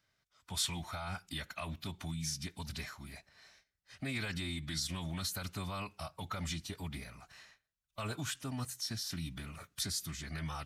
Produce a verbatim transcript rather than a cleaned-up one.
Poslouchá, jak auto po jízdě oddechuje. Nejraději by znovu nastartoval a okamžitě odjel. Ale už to matce slíbil, přestože nemá